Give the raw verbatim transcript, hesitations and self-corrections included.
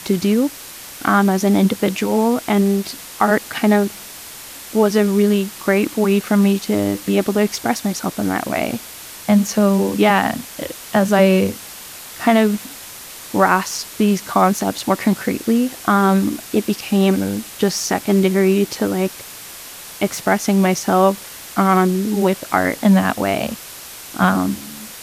to do um, as an individual, and art kind of was a really great way for me to be able to express myself in that way. And so, yeah, as I kind of grasp these concepts more concretely, um, it became just secondary to like expressing myself um, with art in that way. Um,